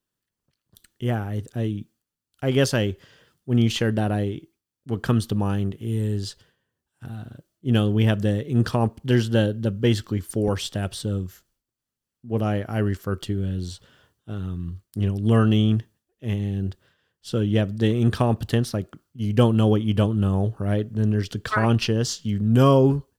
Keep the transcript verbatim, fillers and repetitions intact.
Yeah, I, I, I guess I, when you shared that, I, what comes to mind is, uh, you know, we have the incomp, there's the, the basically four steps of what I, I refer to as, um, you know, learning. And so you have the incompetence, like you don't know what you don't know, right? Then there's the conscious, you know